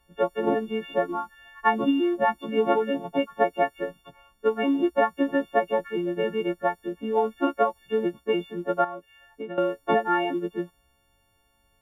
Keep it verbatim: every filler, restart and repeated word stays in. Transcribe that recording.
Justin and Dave Sherma, and he is actually a holistic psychiatrist. So when he practices psychiatry in his everyday practice, he also talks to his patients about, you know, pranayama, which is